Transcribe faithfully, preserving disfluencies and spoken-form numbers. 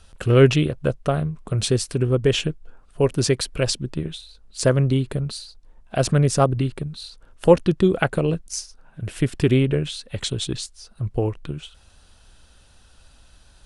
Clergy at that time consisted of a bishop, forty-six presbyters, seven deacons, as many subdeacons, forty-two acolytes, and fifty readers, exorcists, and porters.